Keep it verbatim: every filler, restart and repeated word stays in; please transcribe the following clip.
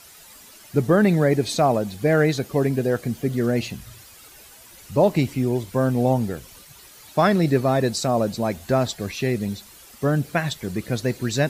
The burning rate of solids varies according to their configuration. Bulky fuels burn longer. Finely divided solids like dust or shavings burn faster because they present